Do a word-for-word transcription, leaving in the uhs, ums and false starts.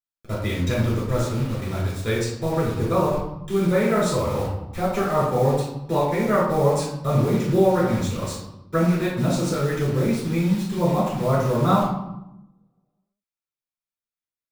that the intent of the President of the United States already developed to invade our soil, capture our ports, blockade our ports, and wage war against us, rendered it necessary to raise means to a much larger amount